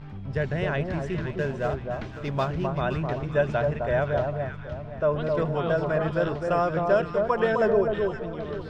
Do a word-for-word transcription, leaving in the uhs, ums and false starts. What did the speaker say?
जॾहिं I T C hotel जा तिमाही माली नतीजा ज़ाहिर कया विया त उन जो होटल मैनेजर उत्साह विचां टुप ॾियण लॻो।